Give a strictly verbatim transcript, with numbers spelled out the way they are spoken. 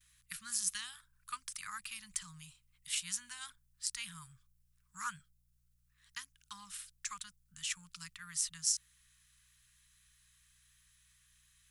If Liz is there, come to the arcade and tell me. If she isn't there, stay home. Run. And off trotted the short-legged Aristides.